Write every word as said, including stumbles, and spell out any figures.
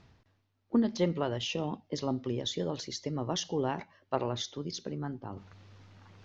Un exemple d'això és l'ampliació del sistema vascular per a l'estudi experimental.